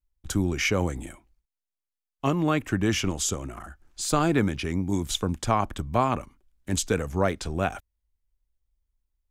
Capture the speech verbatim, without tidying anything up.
the tool is showing you. Unlike traditional sonar, side imaging moves from top to bottom instead of right to left.